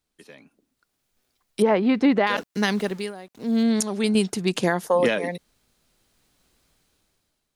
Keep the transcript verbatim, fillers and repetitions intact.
everything. Yeah, you do that, that and I'm going to be like, mm, we need to be careful yeah. here.